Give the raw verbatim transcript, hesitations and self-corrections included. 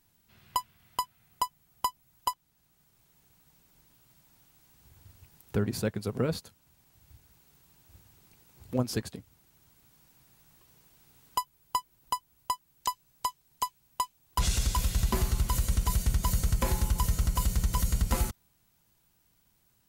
thirty seconds of rest. one sixty.